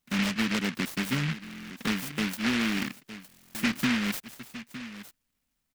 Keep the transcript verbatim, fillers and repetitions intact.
and every little decision is, is really continuous.